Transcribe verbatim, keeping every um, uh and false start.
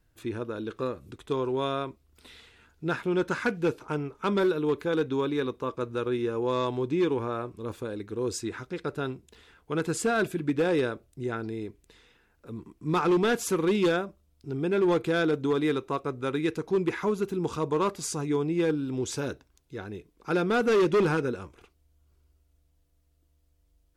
في هذا اللقاء دكتور، ونحن نتحدث عن عمل الوكالة الدولية للطاقة الذرية ومديرها رافائيل جروسي حقيقة، ونتساءل في البداية يعني معلومات سرية من الوكالة الدولية للطاقة الذرية تكون بحوزة المخابرات الصهيونية للموساد، يعني على ماذا يدل هذا الأمر؟